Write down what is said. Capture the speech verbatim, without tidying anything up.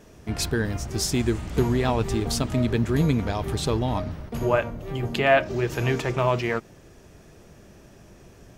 experience to see the, the reality of something you've been dreaming about for so long. What you get with a new technology